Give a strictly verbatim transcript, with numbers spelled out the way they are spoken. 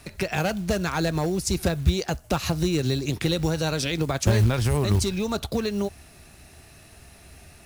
ردا على ما وصف بالتحضير للانقلاب، وهذا راجعين له بعد شوي. انت اليوم تقول انه